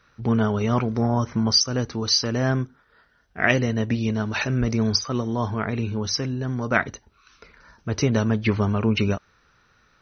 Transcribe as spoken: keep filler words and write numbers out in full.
ربنا ويرضى. ثم الصلاة والسلام على نبينا محمد صلى الله عليه وسلم. وبعد. matenda majjuva amalungi